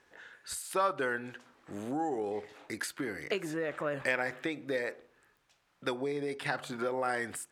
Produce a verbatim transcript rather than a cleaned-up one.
Southern rural experience. Exactly. And I think that the way they captured the lines